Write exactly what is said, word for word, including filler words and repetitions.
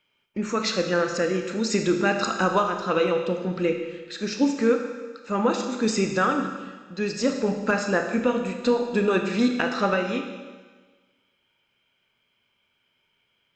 une fois que je serai bien installée et tout, c'est de ne pas avoir à travailler en temps complet. Parce que je trouve que, enfin moi je trouve que c'est dingue de se dire qu'on passe la plupart du temps de notre vie à travailler